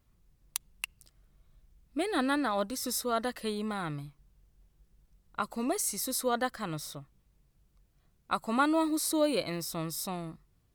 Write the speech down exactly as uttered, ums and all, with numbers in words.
Me nana na ɔde susu adaka yi maa me. Akoma si susu adaka no so. Akoma no ahosuo yɛ nsonson.